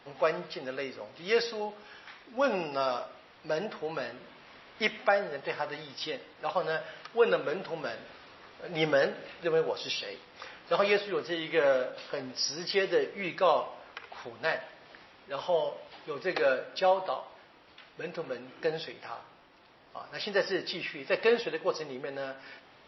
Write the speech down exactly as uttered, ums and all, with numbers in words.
很关键的内容。耶稣问了门徒们一般人对他的意见，然后呢问了门徒们，你们认为我是谁？然后耶稣有这一个很直接的预告苦难，然后有这个教导门徒们跟随他啊。那现在是继续在跟随的过程里面呢，